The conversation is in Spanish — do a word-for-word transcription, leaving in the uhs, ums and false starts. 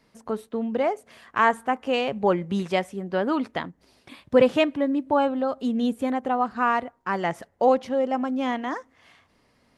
costumbres hasta que volví ya siendo adulta. Por ejemplo, en mi pueblo inician a trabajar a las ocho de la mañana